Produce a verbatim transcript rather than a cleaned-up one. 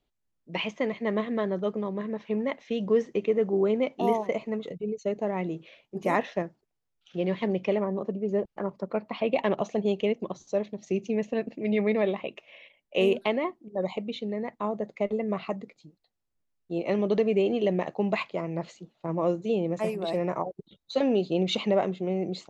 باحس إن إحنا مهما نضجنا ومهما فهمنا، في جزء كده جوانا لسه آه. إحنا مش قادرين نسيطر عليه. أنتِ بالضبط. عارفة يعني وإحنا بنتكلم عن النقطة دي بالذات، أنا افتكرت حاجة أنا أصلًا هي كانت مأثّرة في نفسيتي مثلًا من يومين والّا حاجة. آآ إيه؟ أنا ما باحبش إن أنا أقعد أتكلم مع حد كتير. يعني أنا الموضوع ده بيضايقني لمّا أكون باحكي عن نفسي، فاهمة قصدي؟ يعني مثلًا ما أيوه، باحبش إن أيوه. أنا أقعد خصوصًا مش يعني مش إحنا بقى مش م مش